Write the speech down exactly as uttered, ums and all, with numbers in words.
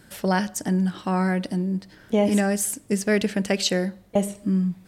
flat and hard, and yes. you know, it's it's very different texture. Yes. Mm.